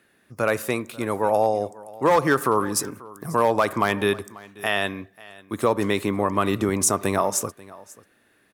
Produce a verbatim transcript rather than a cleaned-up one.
But I think, you know, we're all we're all here for a reason, and we're all like-minded, and we could all be making more money doing something else.